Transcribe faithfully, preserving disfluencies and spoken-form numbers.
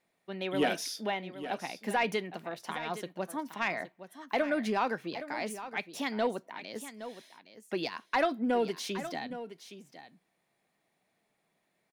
When they were yes. like, when, yes. okay, because I didn't the okay. first time. I, I was like, what's on fire? Like, what's on I don't know geography yet, guys. I, I can't know what that is. I can't know what that is. But yeah, I don't know that she's dead. I don't know that she's dead.